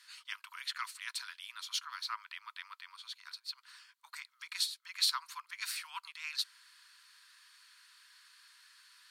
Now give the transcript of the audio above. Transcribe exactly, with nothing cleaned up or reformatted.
jamen du kan ikke skaffe flertal alene, og så skal du være sammen med dem og dem og dem, og så skal jeg altså ligesom, okay, hvilket, hvilket samfund, hvilket fjorten ideals